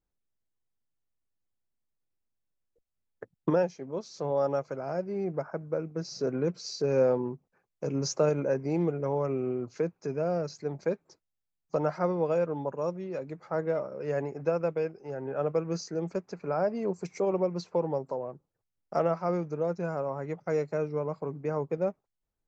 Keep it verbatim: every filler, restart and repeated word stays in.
ماشي، بص، هو انا في العادي بحب البس اللبس آم، الستايل القديم اللي هو الفت ده، سليم فيت. فانا حابب اغير المره دي، اجيب حاجه يعني ده ده بعيد، يعني انا بلبس سليم فيت في العادي، وفي الشغل بلبس فورمال طبعا. انا حابب دلوقتي لو هجيب حاجه كاجوال اخرج بيها وكده،